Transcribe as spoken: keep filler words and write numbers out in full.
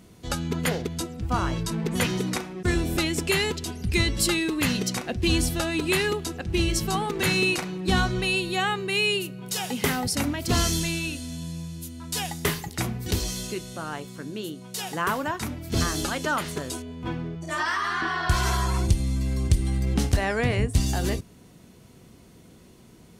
four, five, six. Fruit is good, good to eat. A piece for you, a piece for me. Yummy, yummy, the house in my tummy. Goodbye from me, Laura, and my dancers. There is a little